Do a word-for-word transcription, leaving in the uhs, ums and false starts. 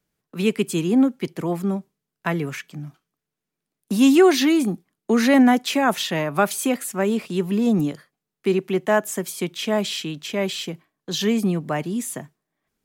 в Екатерину Петровну Алешкину. Ее жизнь, уже начавшая во всех своих явлениях переплетаться все чаще и чаще с жизнью Бориса,